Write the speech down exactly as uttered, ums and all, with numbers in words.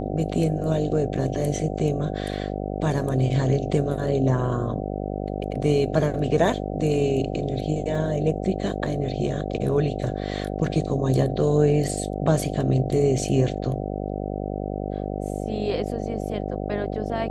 metiendo algo de plata de ese tema para manejar el tema de la, de, para migrar de energía eléctrica a energía eólica, porque como allá todo es básicamente desierto. Sí, eso sí es cierto, pero yo sabe